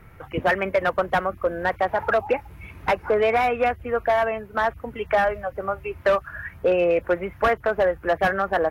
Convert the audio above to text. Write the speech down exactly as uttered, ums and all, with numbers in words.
los que usualmente no contamos con una casa propia, acceder a ella ha sido cada vez más complicado y nos hemos visto eh, pues dispuestos a desplazarnos a las